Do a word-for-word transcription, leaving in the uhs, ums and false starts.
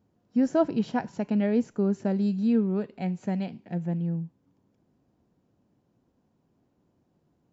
Yusof Ishak Secondary School Selegie Road and Sennett Avenue